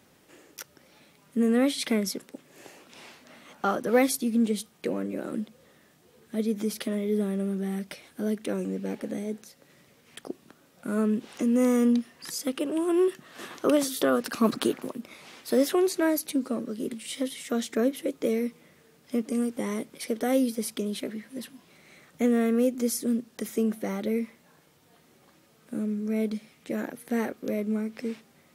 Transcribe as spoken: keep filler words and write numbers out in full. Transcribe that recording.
And then the rest is kind of simple. Uh, the rest you can just do on your own. I did this kind of design on my back. I like drawing the back of the heads. It's cool. Um, and then second one, I was start with the complicated one. So this one's not as too complicated. You just have to draw stripes right there. Same thing like that. Except I used the skinny Sharpie for this one. And then I made this one, the thing fatter. Um, red, fat red marker.